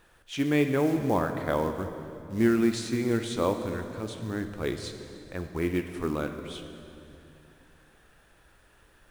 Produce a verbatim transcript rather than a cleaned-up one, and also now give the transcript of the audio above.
She made no remark, however, merely seating herself in her customary place and waited for letters.